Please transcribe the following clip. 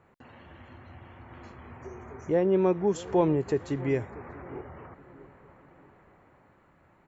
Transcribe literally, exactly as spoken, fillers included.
Я не могу вспомнить о тебе.